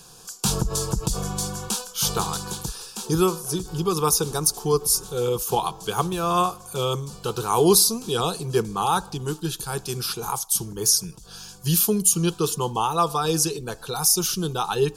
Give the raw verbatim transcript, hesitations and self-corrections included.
Stark. Lieber Sebastian, ganz kurz äh, vorab. Wir haben ja ähm, da draußen ja in dem Markt die Möglichkeit, den Schlaf zu messen. Wie funktioniert das normalerweise in der klassischen, in der alten